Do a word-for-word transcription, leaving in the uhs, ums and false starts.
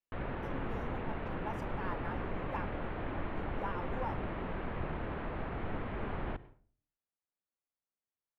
พรุ่งนี้วันวันหยุดราชการนะอย่างหยุดยาวด้วย